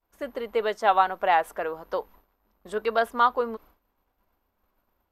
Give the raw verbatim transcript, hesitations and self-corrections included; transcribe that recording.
સુરક્ષિત રીતે બચાવવાનો પ્રયાસ કર્યો હતો. જો કે બસમાં કોઈ